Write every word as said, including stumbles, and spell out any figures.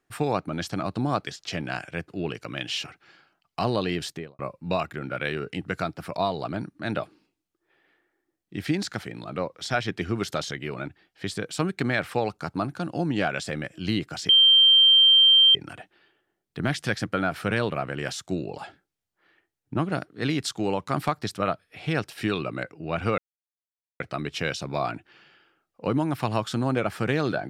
få att man nästan automatiskt känner rätt olika människor. Alla livsstilar och bakgrunder är ju inte bekanta för alla, men ändå. I finska Finland och särskilt i huvudstadsregionen finns det så mycket mer folk att man kan omgärda sig med likasinnade. Det märks till exempel när föräldrar väljer skola. Några elitskolor kan faktiskt vara helt fyllda med oerhört ambitiösa barn. Och i många fall har också någon deras föräldrar